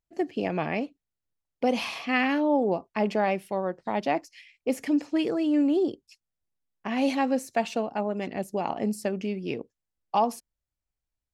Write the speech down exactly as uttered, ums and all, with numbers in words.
the P M I, but how I drive forward projects is completely unique. I have a special element as well, and so do you. Also,